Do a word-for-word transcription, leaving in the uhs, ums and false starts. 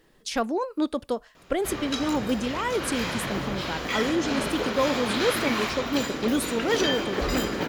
Чавун, ну тобто, в принципі, від нього виділяються якісь там хімікати, але він вже настільки довго злюстаний, що, ну, типу, людство вижило тут, ну,